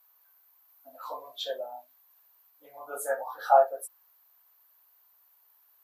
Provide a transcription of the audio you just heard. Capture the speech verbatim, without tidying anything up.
הנכונות של הלימוד הזה מוכיחה את עצמי.